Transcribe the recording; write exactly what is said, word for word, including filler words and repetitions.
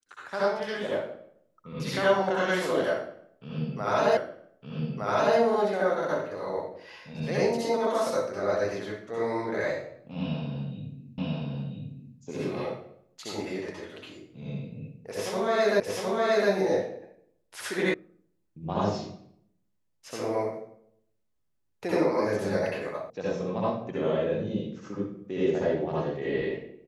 簡単じゃん。時間もかかりそうじゃん。まあ、洗い、まあ、洗い物の時間はかかるけど、レンチンのパスタってのは大体じゅっぷんぐらい。うん。するね。チンで茹でてるとき。その間、その間にね、作れる。マジその、手の同じじゃなければ。じゃあその待ってる間に作って最後混ぜて、